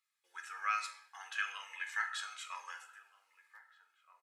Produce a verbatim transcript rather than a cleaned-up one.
with the rasp until only fractions are left.